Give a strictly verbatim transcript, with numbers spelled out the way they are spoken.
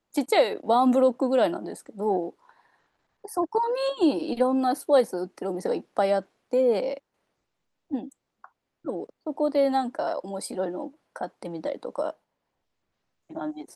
ちっちゃいワンブロックぐらいなんですけど、そこにいろんなスパイス売ってるお店がいっぱいあって、うん、そう、そこでなんか面白いのを買ってみたりとかって感じです。